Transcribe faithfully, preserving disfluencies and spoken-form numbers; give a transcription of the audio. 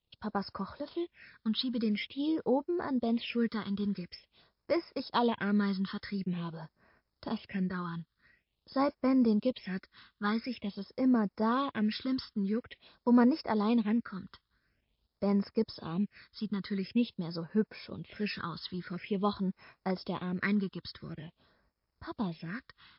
Papas Kochlöffel und schiebe den Stiel oben an Bens Schulter in den Gips, bis ich alle Ameisen vertrieben habe. Das kann dauern. Seit Ben den Gips hat, weiß ich, dass es immer da am schlimmsten juckt, wo man nicht allein rankommt. Bens Gipsarm sieht natürlich nicht mehr so hübsch und frisch aus wie vor vier Wochen, als der Arm eingegipst wurde. Papa sagt,